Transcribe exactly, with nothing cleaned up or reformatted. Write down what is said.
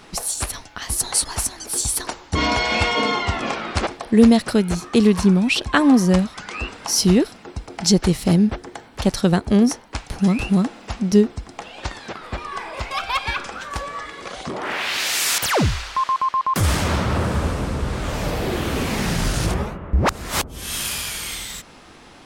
six ans à cent soixante-six ans. Le mercredi et le dimanche à onze heures sur Jet F M quatre-vingt-onze point deux.